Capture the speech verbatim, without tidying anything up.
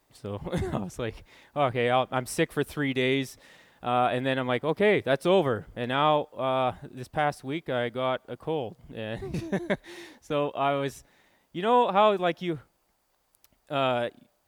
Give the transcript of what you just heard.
So I was like, okay, I'll, I'm sick for three days. Uh, and then I'm like, okay, that's over. And now uh, this past week I got a cold. And so I was, you know how like you, uh,